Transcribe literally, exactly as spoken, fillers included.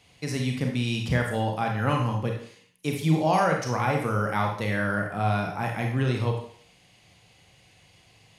is that you can be careful on your own home. But if you are a driver out there, uh, I, I really hope